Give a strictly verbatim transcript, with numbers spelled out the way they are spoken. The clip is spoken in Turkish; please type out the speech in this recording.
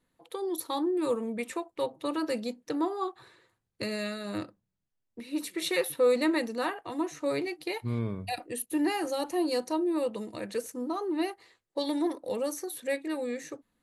Yaptığımı sanmıyorum. Birçok doktora da gittim ama e, hiçbir şey söylemediler. Ama şöyle ki Hmm. ya üstüne zaten yatamıyordum acısından ve kolumun orası sürekli uyuşuk.